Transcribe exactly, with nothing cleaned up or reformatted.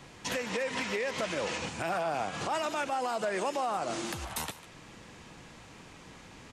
Tem David Guetta, meu. Fala mais balada aí, vambora.